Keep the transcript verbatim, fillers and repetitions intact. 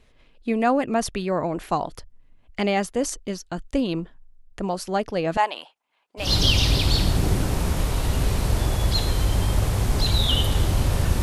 you know it must be your own fault. And as this is a theme, the most likely of any, name.